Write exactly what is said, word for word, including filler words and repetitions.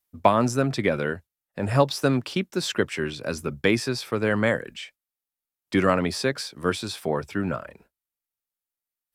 bonds them together, and helps them keep the scriptures as the basis for their marriage. Deuteronomy six, verses four through nine.